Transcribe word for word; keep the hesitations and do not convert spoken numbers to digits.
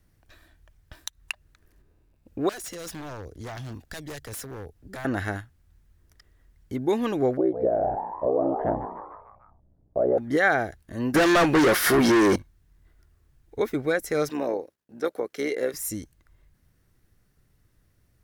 West Hills Mall ya hum kabia kese wo Ghana ha. Ibohu no wo weja owankan. Oya bia ndema boya fuye. Ofi West Hills Mall doko K F C.